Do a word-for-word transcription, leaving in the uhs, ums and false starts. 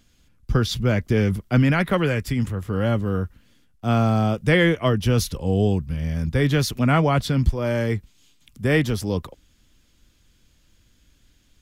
perspective, I mean, I cover that team for forever. Uh, they are just old, man. They just, when I watch them play, they just look